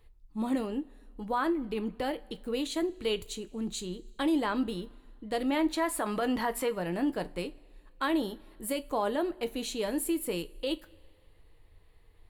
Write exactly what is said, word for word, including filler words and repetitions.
म्हणून वान Deemter equation प्लेटची उंची आणि लांबी दरम्यानच्या संबंधाचे वर्णन करते आणि जे कॉलम एफिशियन्सीचे एक